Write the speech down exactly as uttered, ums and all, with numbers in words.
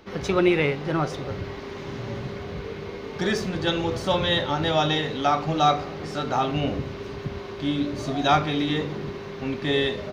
अच्छी बनी रहे जन्माष्टमी पर। कृष्ण जन्मोत्सव में आने वाले लाखों लाख श्रद्धालुओं की सुविधा के लिए उनके